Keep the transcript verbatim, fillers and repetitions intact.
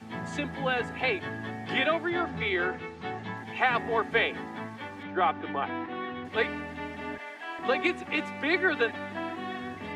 Simple as, hey, get over your fear, have more faith. Drop the mic. Like, like it's it's bigger than